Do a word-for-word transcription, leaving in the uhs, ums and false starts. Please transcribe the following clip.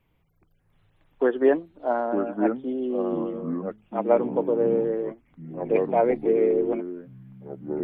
Pues bien, uh, pues bien aquí, uh, aquí hablar un poco de, de esta ave que, bueno,